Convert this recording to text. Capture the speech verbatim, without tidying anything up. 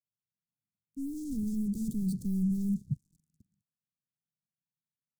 Не, я ударил с головой.